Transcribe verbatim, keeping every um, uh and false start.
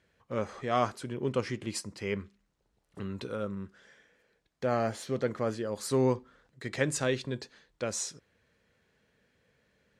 äh, ja, zu den unterschiedlichsten Themen. Und ähm, das wird dann quasi auch so gekennzeichnet, dass